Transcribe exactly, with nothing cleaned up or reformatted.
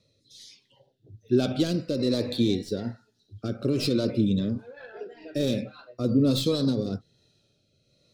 La pianta della chiesa, a croce latina, è ad una sola navata.